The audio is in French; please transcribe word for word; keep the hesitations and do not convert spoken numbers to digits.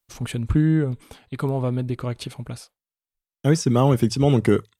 fonctionne plus, et comment on va mettre des correctifs en place. Ah oui, c'est marrant, effectivement. Donc, euh,